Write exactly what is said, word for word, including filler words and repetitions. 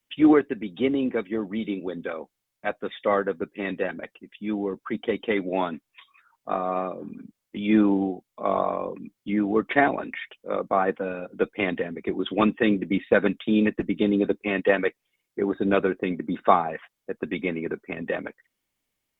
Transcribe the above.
if you were at the beginning of your reading window at the start of the pandemic, if you were pre-K K one, um, you um, you were challenged uh, by the, the pandemic. It was one thing to be seventeen at the beginning of the pandemic. It was another thing to be five at the beginning of the pandemic.